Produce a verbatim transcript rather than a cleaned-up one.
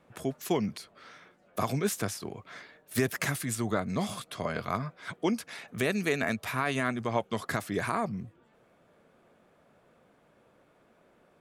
pro Pfund. Warum ist das so? Wird Kaffee sogar noch teurer? Und werden wir in ein paar Jahren überhaupt noch Kaffee haben?